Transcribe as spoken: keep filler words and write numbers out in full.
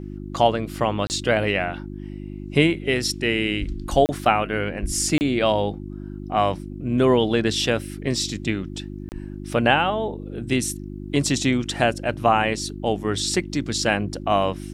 calling from Australia. He is the co-founder and C E O of Neuro Leadership Institute. For now, this institute has advised over sixty percent of